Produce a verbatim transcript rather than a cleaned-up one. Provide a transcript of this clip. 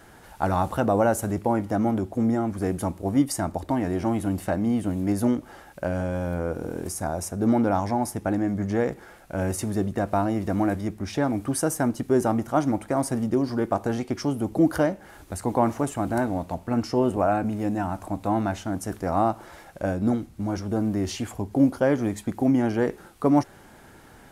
Alors après, bah voilà, ça dépend évidemment de combien vous avez besoin pour vivre, c'est important. Il y a des gens, ils ont une famille, ils ont une maison, euh, ça, ça demande de l'argent, ce n'est pas les mêmes budgets. Euh, si vous habitez à Paris, évidemment, la vie est plus chère. Donc tout ça, c'est un petit peu les arbitrages. Mais en tout cas, dans cette vidéo, je voulais partager quelque chose de concret. Parce qu'encore une fois, sur Internet, on entend plein de choses. Voilà, millionnaire à trente ans, machin, et cetera. Euh, non, moi, je vous donne des chiffres concrets. Je vous explique combien j'ai, comment je...